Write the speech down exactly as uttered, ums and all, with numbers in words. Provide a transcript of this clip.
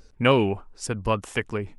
"No," said Blood thickly.